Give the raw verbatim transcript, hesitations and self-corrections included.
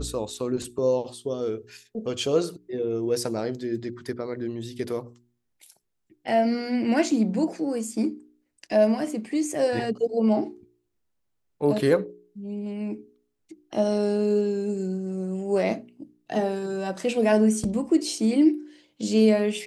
soit, soit le sport, soit euh, autre chose. Et euh, ouais, ça m'arrive de- d'écouter pas mal de musique. Et toi? Euh, moi, je lis beaucoup aussi. Euh, moi, c'est plus euh, des romans. Euh, Ok. hum, euh, ouais. Euh, après, je regarde aussi beaucoup de films. J'ai, euh, je